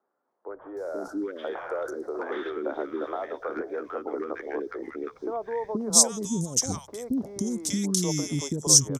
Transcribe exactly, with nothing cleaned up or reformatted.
Bom dia, a história de todo mundo da Rádio Senado, prazer que está conversando com você. Senador Valdir Rauch, por que que o senhor participou desse projeto?